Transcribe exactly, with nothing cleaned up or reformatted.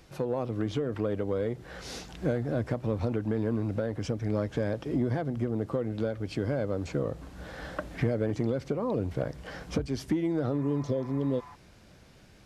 A lot of reserve laid away, a, a couple of hundred million in the bank or something like that. You haven't given according to that which you have, I'm sure. If you have anything left at all, in fact, such as feeding the hungry and clothing them.